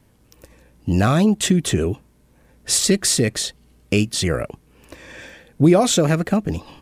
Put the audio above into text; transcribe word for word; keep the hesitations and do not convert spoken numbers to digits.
nine two two, six six eight zero. We also have a company.